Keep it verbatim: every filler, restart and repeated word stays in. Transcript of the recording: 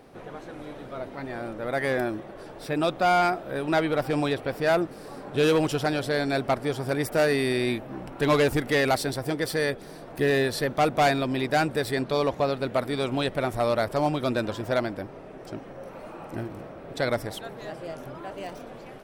Que va a ser muy útil para España. De verdad que se nota una vibración muy especial. Yo llevo muchos años en el Partido Socialista y tengo que decir que la sensación que se, que se palpa en los militantes y en todos los cuadros del partido es muy esperanzadora. Estamos muy contentos, sinceramente. Sí. Muchas gracias. Gracias. Gracias.